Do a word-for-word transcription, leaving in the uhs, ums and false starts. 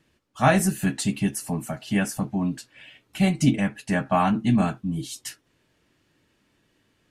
Preise für Tickets vom Verkehrsverbund kennt die App der Bahn immer nicht.